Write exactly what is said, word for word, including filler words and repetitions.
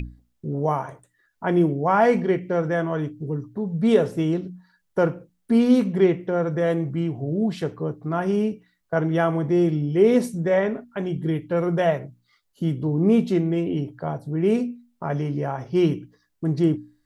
वाय आणि वाय greater than or equal to be असेल तर पी ग्रेटर दॅन बी होऊ शकत नाही, कारण यामध्ये लेस दॅन आणि ग्रेटर दॅन ही दोन्ही चिन्हे एकाच वेळी आलेली आहेत. म्हणजे